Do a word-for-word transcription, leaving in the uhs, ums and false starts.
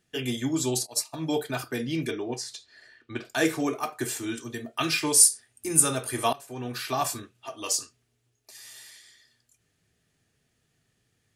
Jusos aus Hamburg nach Berlin gelotst, mit Alkohol abgefüllt und im Anschluss in seiner Privatwohnung schlafen hat lassen.